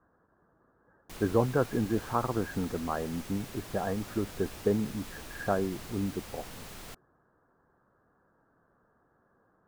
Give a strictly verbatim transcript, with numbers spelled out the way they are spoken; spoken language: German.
Besonders in sephardischen Gemeinden ist der Einfluss des Ben Isch Chai ungebrochen.